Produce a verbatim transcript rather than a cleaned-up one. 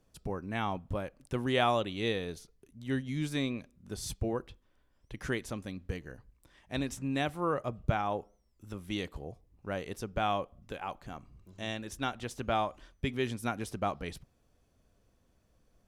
sport now, but the reality is you're using the sport to create something bigger. And it's never about the vehicle, right? It's about the outcome. Mm-hmm. And it's not just about, Big Vision's not just about baseball.